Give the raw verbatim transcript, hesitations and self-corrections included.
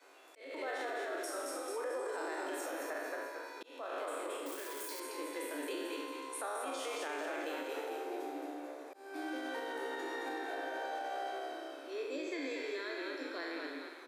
తెలుగు భాషా దినోత్సవం మూడవ భాగానికి స్వాగతం. ఈ పాడ్కాస్ట్ ని ప్రొడ్యూస్ చేసి వినిపిస్తుంది సౌమ్య శ్రీ రాఘవండి. ఏ దేశమైనా ఋతుకాలం